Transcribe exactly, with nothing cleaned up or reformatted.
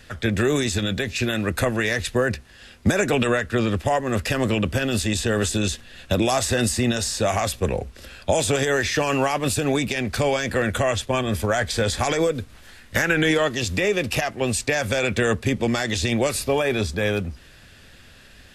Doctor Drew, he's an addiction and recovery expert, medical director of the Department of Chemical Dependency Services at Los Encinas uh, Hospital. Also here is Sean Robinson, weekend co-anchor and correspondent for Access Hollywood. And in New York is David Kaplan, staff editor of People magazine. What's the latest, David?